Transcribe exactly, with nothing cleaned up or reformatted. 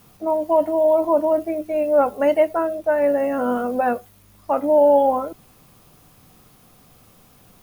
น้องขอโทษ ขอโทษจริง ๆ แบบไม่ได้ตั้งใจเลยอะ แบบขอโทษ